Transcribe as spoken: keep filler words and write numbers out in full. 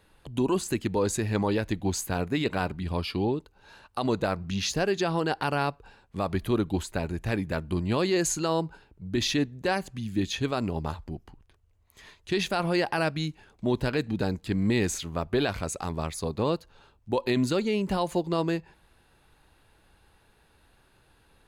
درسته که باعث حمایت گسترده غربی ها شد، اما در بیشتر جهان عرب و به طور گسترده تری در دنیای اسلام به شدت بیوجهه و نامحبوب بود. کشورهای عربی معتقد بودند که مصر و بلخص انور سادات با امضای این توافقنامه